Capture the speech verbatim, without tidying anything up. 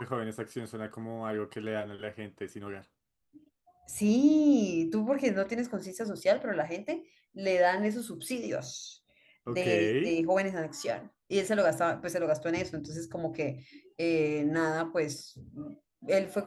Joven, esta acción suena como algo que le dan a la gente sin hogar. Sí, tú porque no tienes conciencia social, pero la gente le dan esos subsidios Ok, de, de jóvenes en acción. Y él se lo gastaba, pues se lo gastó en eso. Entonces, como que eh, nada, pues él fue